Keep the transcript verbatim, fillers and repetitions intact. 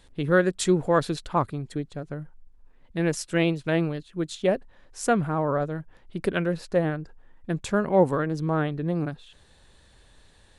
He heard the two horses talking to each other, in a strange language, which yet, somehow or other, he could understand, and turn over in his mind in English.